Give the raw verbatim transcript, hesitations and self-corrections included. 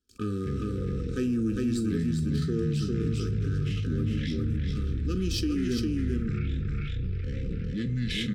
uh, how you would use the, use the trolls and things like that. Uh, let me show you, show you them. Uh, let me show